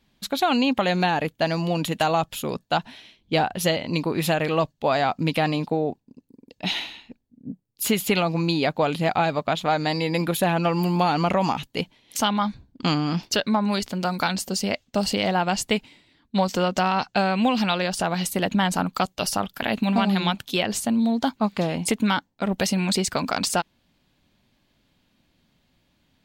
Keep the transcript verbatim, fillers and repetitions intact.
Koska se on niin paljon määrittänyt mun sitä lapsuutta ja se niin kuin Ysärin loppua ja mikä niin kuin, siis silloin kun Miia kuoli siihen aivokasvaimeen, niin, niin kuin sehän oli mun maailma romahti. Sama. Mm. Se, mä muistan ton kanssa tosi, tosi elävästi, mutta tota, äh, mullahan oli jossain vaiheessa silleen, että mä en saanut katsoa salkkareita. Mun vanhemmat mm. kielsi sen multa. Okay. Sitten mä rupesin mun siskon kanssa